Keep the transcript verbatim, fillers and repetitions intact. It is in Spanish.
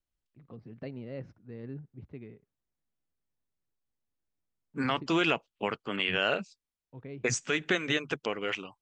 Con el Tiny Desk de él, viste que. No No sé. tuve la oportunidad. Ok. Estoy pendiente por verlo.